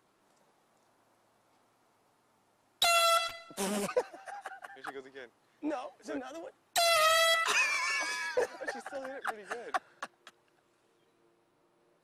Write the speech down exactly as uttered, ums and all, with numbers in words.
Here she goes again. No, is there another one? She still hit it pretty good.